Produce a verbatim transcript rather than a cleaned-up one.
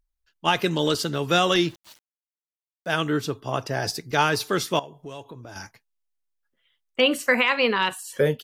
Mike and Melissa Novelli, founders of Pawtastic. Guys, first of all, welcome back. Thanks for having us. Thank